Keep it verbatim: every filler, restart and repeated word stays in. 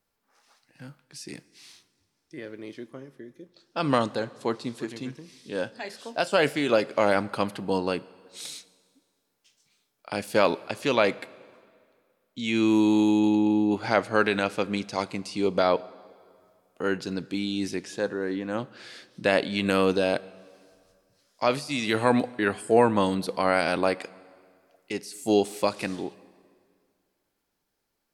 Yeah, I can see it. Do you have an age requirement for your kids? I'm around there, fourteen, fifteen. fourteen, fifteen? Yeah. High school? That's why I feel like, all right, I'm comfortable. Like, I felt, I feel like you have heard enough of me talking to you about birds and the bees, et cetera, you know, that you know that obviously your horm- your hormones are at like its full fucking